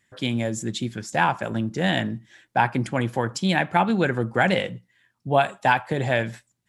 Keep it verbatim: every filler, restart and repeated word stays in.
working as the chief of staff at LinkedIn back in twenty fourteen, I probably would have regretted what that could have